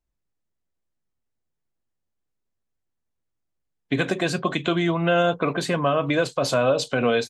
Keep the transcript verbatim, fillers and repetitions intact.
Fíjate que hace poquito vi una, creo que se llamaba Vidas Pasadas, pero es